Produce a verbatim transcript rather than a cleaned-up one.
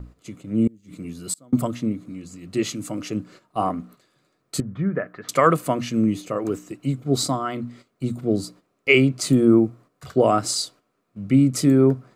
you can use. You can use the sum function. You can use the addition function. Um, to do that, to start a function, you start with the equal sign equals A two plus B two,